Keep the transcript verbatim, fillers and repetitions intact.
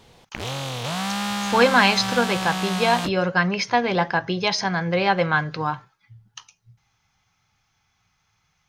Fue maestro de capilla y organista de la Capilla San Andrea de Mantua.